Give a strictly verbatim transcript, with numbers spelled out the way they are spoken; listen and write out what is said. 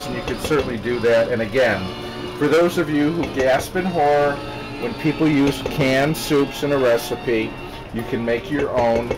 And you can certainly do that. And again, for those of you who gasp in horror when people use canned soups in a recipe, you can make your own.